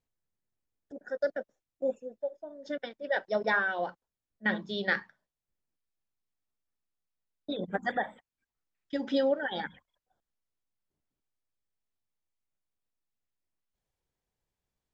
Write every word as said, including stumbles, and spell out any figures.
เขาจะแบบฟูฟูฟ่องๆใช่ไหมที่แบบยาวๆอ่ะหนังจีนอ่ะผู้หญิงเขาจะแบบพิ้วๆหน่อยอ่ะ